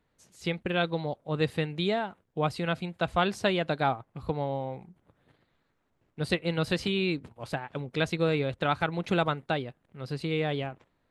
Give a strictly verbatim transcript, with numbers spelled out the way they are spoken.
siempre era como o defendía o hacía una finta falsa y atacaba. Es como, no sé, eh, no sé si, o sea, un clásico de ellos es trabajar mucho la pantalla. No sé si allá